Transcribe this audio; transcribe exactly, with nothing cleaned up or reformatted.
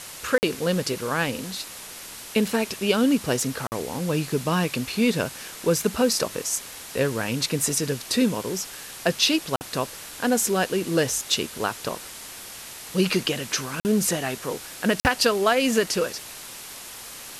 pretty limited range. In fact, the only place in Currawong where you could buy a computer was the post office. Their range consisted of two models, a cheap laptop and a slightly less cheap laptop. We could get a drone set, April, and attach a laser to it.